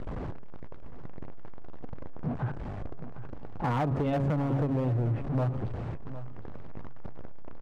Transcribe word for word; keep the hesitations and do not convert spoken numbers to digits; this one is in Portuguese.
Ah, tem essa não também, gente.